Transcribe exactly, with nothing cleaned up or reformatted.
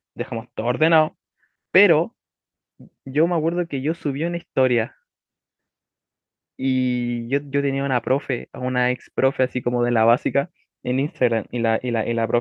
dejamos todo ordenado, pero yo me acuerdo que yo subí una historia y yo, yo tenía una profe, a una ex profe así como de la básica en Instagram y la, y la, y la profe